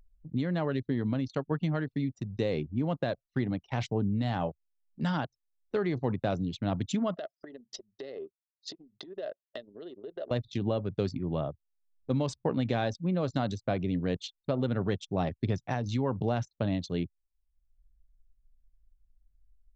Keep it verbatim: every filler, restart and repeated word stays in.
You're now ready for your money. Start working harder for you today. You want that freedom and cash flow now, not thirty or forty thousand years from now, but you want that freedom today. So you can do that and really live that life that you love with those that you love. But most importantly, guys, we know it's not just about getting rich. It's about living a rich life, because as you're blessed financially,